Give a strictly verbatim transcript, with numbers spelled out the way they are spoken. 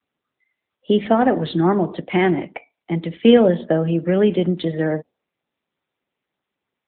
He thought it was normal to panic and to feel as though he really didn't deserve